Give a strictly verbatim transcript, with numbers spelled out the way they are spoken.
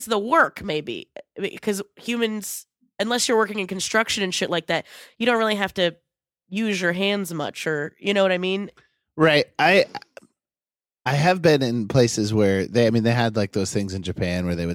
the work, maybe, because humans, unless you're working in construction and shit like that, you don't really have to use your hands much, or you know what I mean? Right. I I have been in places where they, I mean, they had like those things in Japan where they would